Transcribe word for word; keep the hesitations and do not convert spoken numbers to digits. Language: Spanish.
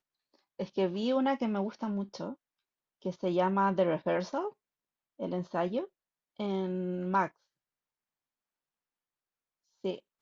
Es que vi una que me gusta mucho, que se llama The Rehearsal, el ensayo, en Max. Sí,